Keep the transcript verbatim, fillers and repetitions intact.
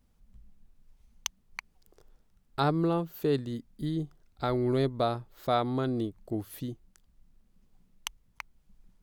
Amlan feli i awrɛ̃ba fa mani kofi.